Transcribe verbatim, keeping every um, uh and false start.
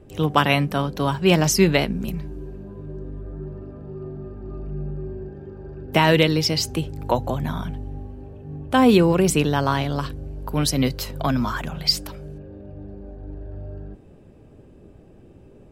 Lupa rentoutua vielä syvemmin. Täydellisesti kokonaan. Tai juuri sillä lailla, kun se nyt on mahdollista.